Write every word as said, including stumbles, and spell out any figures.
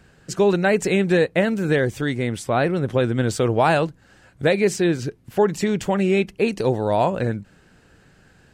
Golden Knights aim to end their three-game slide when they play the Minnesota Wild. Vegas is forty-two twenty-eight eight overall, and